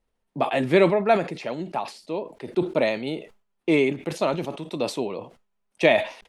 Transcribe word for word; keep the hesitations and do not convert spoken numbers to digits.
Ma il vero problema è che c'è un tasto che tu premi e il personaggio fa tutto da solo. Cioè,